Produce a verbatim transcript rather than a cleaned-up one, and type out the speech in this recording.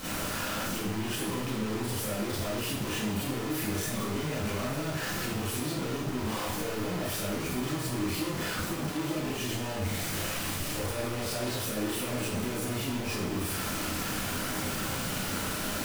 Το Υπουργείο Ιστορικών και Νεολαίου της Αυστραλίας παρέχει υποσυνολική βοήθεια στην οικογένεια Αντεβάντα και υποστηρίζει περίπου ογδόντα Αυστραλίους που βρίσκονται στην περιοχή που πλήγουν από το σεισμό. Ο θέρμος μιας άλλης Αυστραλίας, ο οποίος δεν έχει δημοσιογραφεί.